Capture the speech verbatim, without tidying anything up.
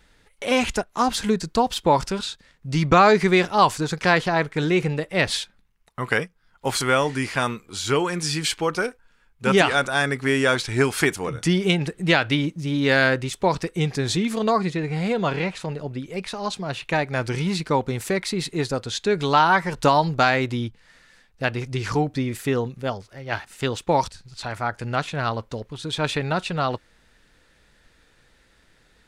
Echte absolute topsporters, die buigen weer af. Dus dan krijg je eigenlijk een liggende S. Oké. Okay. Oftewel, die gaan zo intensief sporten dat ja. die uiteindelijk weer juist heel fit worden. Die, in, ja, die, die, uh, die sporten intensiever nog. Die zitten helemaal rechts van die, op die x-as. Maar als je kijkt naar het risico op infecties, is dat een stuk lager dan bij die, ja, die, die groep die veel, wel, ja, veel sport. Dat zijn vaak de nationale toppers. Dus als je nationale